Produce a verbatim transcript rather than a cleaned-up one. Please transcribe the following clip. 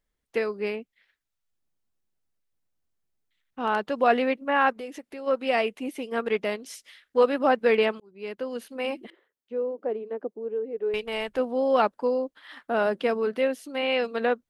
होगे। हाँ, तो बॉलीवुड में आप देख सकते हो, वो अभी आई थी सिंघम रिटर्न्स। वो भी बहुत बढ़िया मूवी है। तो उसमें जो करीना कपूर हीरोइन है, तो वो आपको अ, क्या बोलते हैं उसमें, मतलब